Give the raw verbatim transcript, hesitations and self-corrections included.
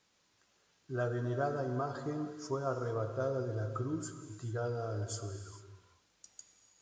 La venerada imagen fue arrebatada de la cruz y tirada al suelo.